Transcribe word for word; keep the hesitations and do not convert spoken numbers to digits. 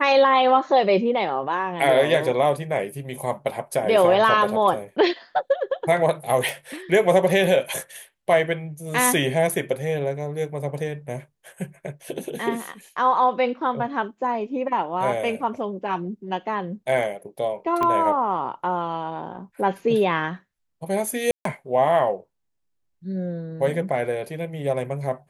ให้ไล่ว่าเคยไปที่ไหนมาบ้างอ่ะเออเดี๋ยวอยากจะเล่าที่ไหนที่มีความประทับใจสร้างเดี๋ยวเวลาความประทับใจหมด ทั้งวันเอาเลือกมาทั้งประเทศเถอะไปเป็นอ่ะสี่ห้าสิบประเทศแล้วก็เลือกมาทั้งประเทศนะ อ่ะเอาเอาเป็นความประทับใจที่แบบว่าเอเป็นความทรองจำละกันอ่าถูกต้องก็ที่ไหนครับเอ่อรัสเซียเอาไปรัสเซียว้าวอืไว้กันไปมเลยที่นั่นมีอะไรบ้างครับ